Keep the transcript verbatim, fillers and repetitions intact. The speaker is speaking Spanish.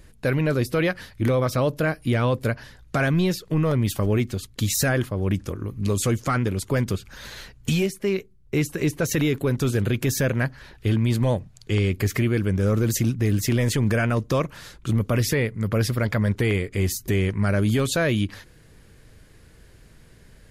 terminas la historia y luego vas a otra y a otra. Para mí es uno de mis favoritos, quizá el favorito, lo, lo soy fan de los cuentos. Y este, este esta serie de cuentos de Enrique Serna, el mismo eh, que escribe El vendedor del, del silencio, un gran autor, pues me parece, me parece francamente este, maravillosa y